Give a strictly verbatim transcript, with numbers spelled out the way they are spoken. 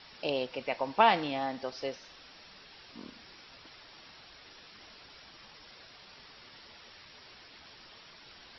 eh, que te acompaña. Entonces,